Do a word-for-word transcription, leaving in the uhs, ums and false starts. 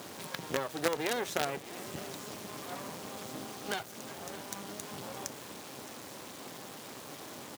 Now if we go to the other side, now